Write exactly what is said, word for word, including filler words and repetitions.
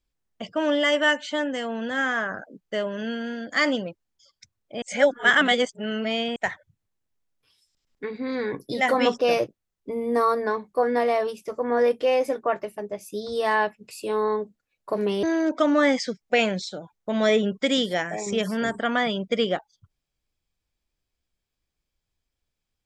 Es como un live action de una, de un anime. Eh, se llama Majes- Meta. Ujú, y ¿La has como visto? que, no, no, como no la he visto, como de qué es el corte, fantasía, ficción, comedia, Mm, como de suspenso, como de intriga, sí, es suspenso. una trama de intriga.